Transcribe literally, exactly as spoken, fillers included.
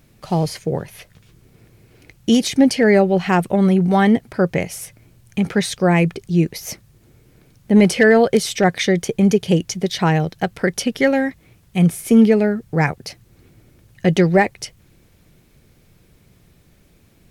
calls forth. Each material will have only one purpose and prescribed use. The material is structured to indicate to the child a particular and singular route, a direct